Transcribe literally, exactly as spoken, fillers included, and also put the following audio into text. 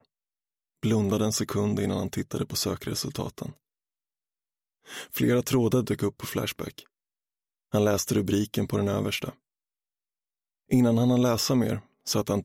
Blundade en sekund innan han tittade på sökresultaten. Flera trådar dök upp på Flashback. Han läste rubriken på den översta. Innan han hann läsa mer satte han